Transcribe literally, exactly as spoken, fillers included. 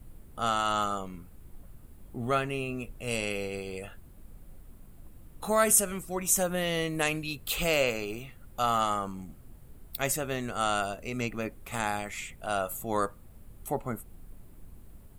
um, running a Core i seven forty-seven ninety K, um, i seven, uh, eight megabyte cache, uh, for four point